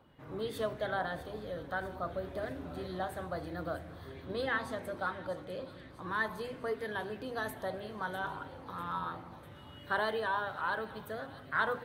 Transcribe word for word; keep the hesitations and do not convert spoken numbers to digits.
मी शेवटला राशे, तालुका पैठण, जिल्हा संभाजीनगर. मी आशाचं काम करते. माझी पैठणला मीटिंग असताना मला फरारी आरोपीचं आरोपी